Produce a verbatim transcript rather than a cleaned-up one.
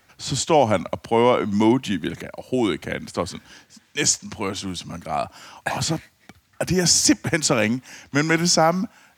Så står han og prøver emoji, hvilket jeg overhovedet ikke kan. Han står sådan, næsten prøver at se ud, som han græder. Og så, og det er simpelthen så ringe. Men med det samme,